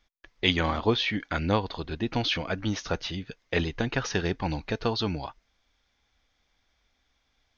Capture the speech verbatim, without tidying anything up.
Ayant reçu un ordre de détention administrative, elle est incarcérée pendant quatorze mois.